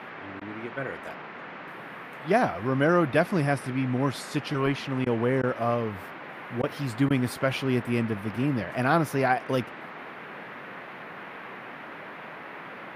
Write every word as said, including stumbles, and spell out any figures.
and we need to get better at that. Yeah, Romero definitely has to be more situationally aware of what he's doing, especially at the end of the game there. And honestly, I like